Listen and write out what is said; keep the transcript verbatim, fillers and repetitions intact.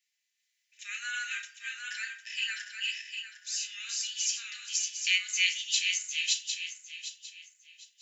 Follow our program